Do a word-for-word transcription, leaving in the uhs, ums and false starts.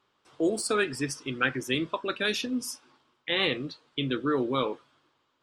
Also exist in magazine publications and in the real world.